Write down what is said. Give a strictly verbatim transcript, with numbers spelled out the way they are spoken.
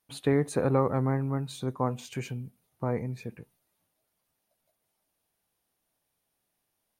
states allow amendments to the constitution by initiative.